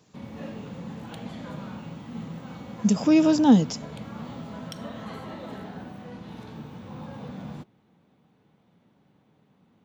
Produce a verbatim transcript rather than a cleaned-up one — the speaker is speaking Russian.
Да хуй его знает.